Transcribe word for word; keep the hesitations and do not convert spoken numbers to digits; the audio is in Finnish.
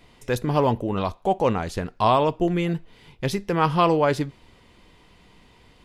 Ja sitten mä haluan kuunnella kokonaisen albumin, ja sitten mä haluaisin